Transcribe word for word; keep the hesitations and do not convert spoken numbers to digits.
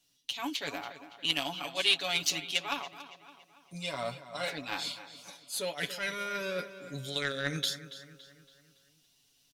counter that? You know, how, what are you going to give up Yeah, I for that? so I kind of learned